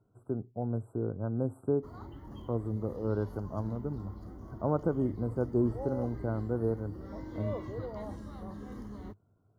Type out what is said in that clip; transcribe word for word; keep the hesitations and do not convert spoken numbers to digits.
o mesleği, yani meslek bazında öğretim, anladın mı? Ama tabii mesela değiştirme imkanı da veririm. Yani